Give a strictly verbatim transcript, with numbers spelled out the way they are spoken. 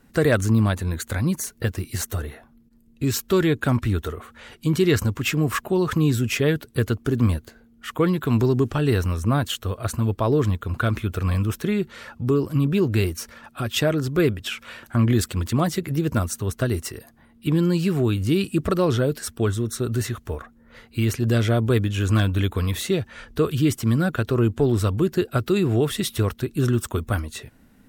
Это ряд занимательных страниц этой истории. История компьютеров. Интересно, почему в школах не изучают этот предмет? Школьникам было бы полезно знать, что основоположником компьютерной индустрии был не Билл Гейтс, а Чарльз Бэббидж, английский математик девятнадцатого столетия. Именно его идеи и продолжают использоваться до сих пор. И если даже о Бэббидже знают далеко не все, то есть имена, которые полузабыты, а то и вовсе стерты из людской памяти.